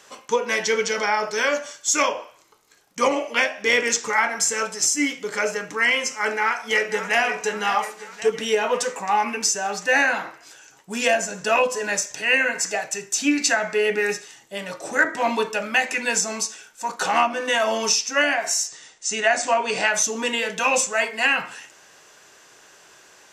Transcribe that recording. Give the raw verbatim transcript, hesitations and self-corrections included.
putting that jibber jabber out there. So don't let babies cry themselves to sleep because their brains are not yet developed enough to be able to calm themselves down. We as adults and as parents got to teach our babies and equip them with the mechanisms for calming their own stress. See, that's why we have so many adults right now